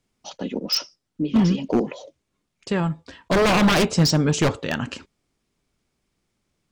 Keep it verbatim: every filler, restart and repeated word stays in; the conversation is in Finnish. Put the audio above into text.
johtajuus, mitä mm. siihen kuuluu. Se on. Olla oma itsensä myös johtajanakin.